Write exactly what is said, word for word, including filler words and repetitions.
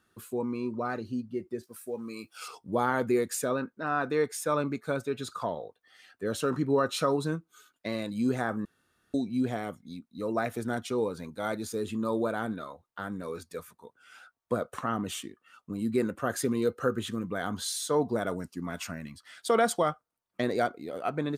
before me? Why did he get this before me? Why are they excelling? Nah, they're excelling because they're just called. There are certain people who are chosen, and you have you have you, your life is not yours. And God just says, you know what? I know, I know it's difficult, but promise you, when you get in the proximity of your purpose, you're going to be like, I'm so glad I went through my trainings. So that's why. And I, I've been in